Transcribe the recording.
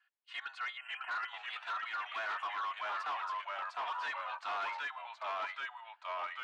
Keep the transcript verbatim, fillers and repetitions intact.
Humans are a unique animal in that we are aware of our own mortality. One day we will die. One day we will die. One day we will die.